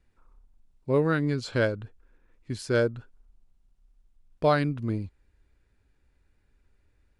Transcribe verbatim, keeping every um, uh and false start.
Lowering his head, he said, "Bind me."